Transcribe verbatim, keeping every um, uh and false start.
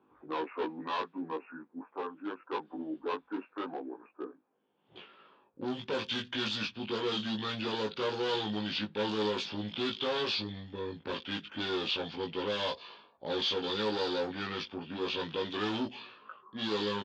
al final s'ha donat unes circumstàncies que han provocat que estem on estem. Un partit que es disputarà el diumenge a la tarda al municipal de les Fontetes, un partit que s'enfrontarà al Cerdanyola, a la Unió Esportiva Sant Andreu, i a la